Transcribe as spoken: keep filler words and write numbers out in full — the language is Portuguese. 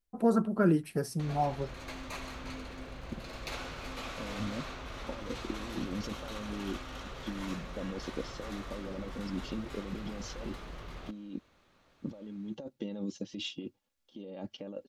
pós-apocalíptica, assim, nova. Aham. Olha, o- você falando de, da moça que é cega e tal, e ela vai transmitindo, eu lembrei de uma série que vale muito a pena você assistir, que é aquela